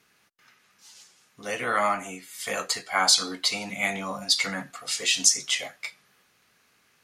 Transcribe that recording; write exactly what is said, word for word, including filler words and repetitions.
Later on he failed to pass a routine annual instrument proficiency check.